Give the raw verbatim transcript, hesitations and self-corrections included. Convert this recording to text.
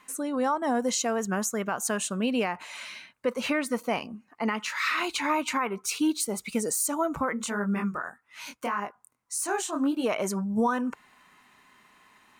We all know the show is mostly about social media, but here's the thing. And I try, try, try to teach this because it's so important to remember that social media is one